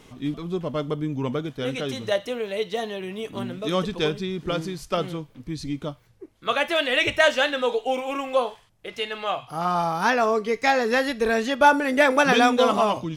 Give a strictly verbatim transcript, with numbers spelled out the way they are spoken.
Izo papa gba bingura ba ke tele ka. Ke dater le janelo ni on ba. Yo ti tele place stade so pisika. Makati on ele ke ta joane mo urungo etene mo. Ah, ala on ke kala zaji dranger ba mlinga ngwana la ngo.